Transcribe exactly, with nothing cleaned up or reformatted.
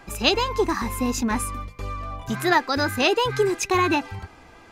静電気が発生します。実はこの静電気の力で